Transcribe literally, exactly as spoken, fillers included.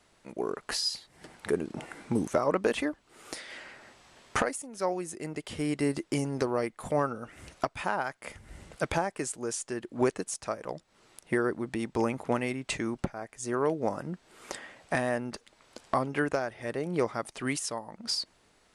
works. I'm going to move out a bit here. Pricing is always indicated in the right corner. A pack, a pack is listed with its title. Here it would be Blink one eighty-two Pack zero one, and under that heading you'll have three songs.